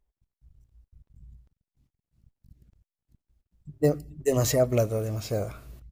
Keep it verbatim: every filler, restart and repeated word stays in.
De- demasiada plata, demasiada.